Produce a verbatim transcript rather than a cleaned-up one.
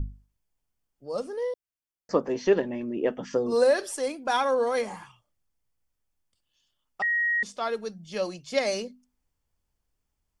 Wasn't it? That's what they should have named the episode. Lip Sync Battle Royale. Uh, started with Joey J.